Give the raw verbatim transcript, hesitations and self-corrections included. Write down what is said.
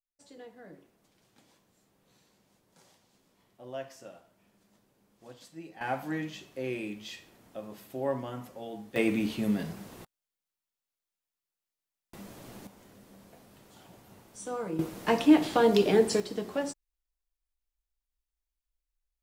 question I heard. Alexa, what's the average age of a four-month-old baby human? Sorry, I can't find the answer to the question.